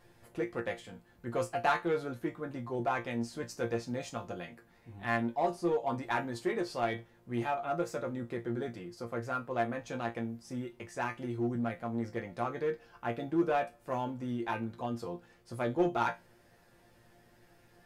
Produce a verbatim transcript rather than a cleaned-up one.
click protection, because attackers will frequently go back and switch the destination of the link. Mm-hmm. And also on the administrative side, we have another set of new capabilities. So for example, I mentioned I can see exactly who in my company is getting targeted. I can do that from the admin console. So if I go back,